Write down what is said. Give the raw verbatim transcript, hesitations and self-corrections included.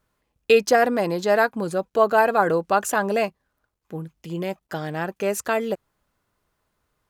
H. R. मॅनेजराक म्हजो पगार वाडोवपाक सांगलें पूण तिणें कानार केंस काडले.